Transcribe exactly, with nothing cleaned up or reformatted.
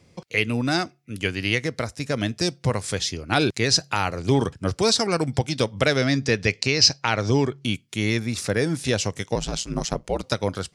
en una, yo diría que prácticamente profesional, que es Ardour. ¿Nos puedes hablar un poquito brevemente de qué es Ardour y qué diferencias o qué cosas nos aporta con respecto